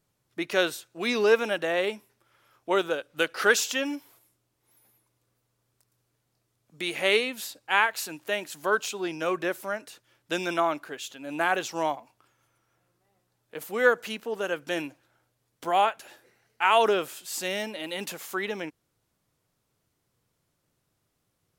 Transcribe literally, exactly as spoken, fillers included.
Because we live in a day where the, the Christian behaves, acts, and thinks virtually no different than the non-Christian, and that is wrong. If we're a people that have been brought out of sin and into freedom, and